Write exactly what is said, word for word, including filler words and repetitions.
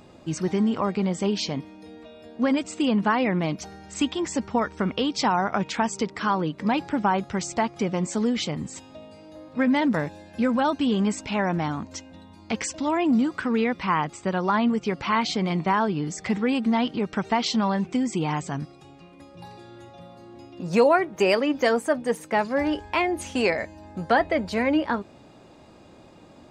within the organization. When it's the environment, seeking support from H R or trusted colleague might provide perspective and solutions. Remember, your well-being is paramount. Exploring new career paths that align with your passion and values could reignite your professional enthusiasm. Your daily dose of discovery ends here, but the journey of